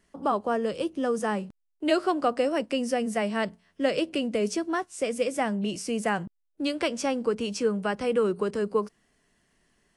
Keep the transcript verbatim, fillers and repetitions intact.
bỏ qua lợi ích lâu dài. Nếu không có kế hoạch kinh doanh dài hạn, lợi ích kinh tế trước mắt sẽ dễ dàng bị suy giảm. Những cạnh tranh của thị trường và thay đổi của thời cuộc